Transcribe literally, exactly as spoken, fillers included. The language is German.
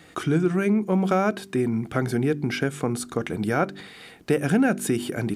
Clythering um Rat, den pensionierten Chef von Scotland Yard. Der erinnert sich an die